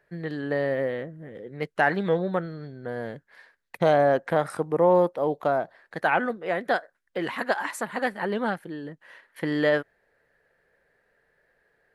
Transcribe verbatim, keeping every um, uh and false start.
ان ال- ان التعليم عموما ك كخبرات او ك كتعلم، يعني انت الحاجه احسن حاجه تتعلمها في ال... في ال...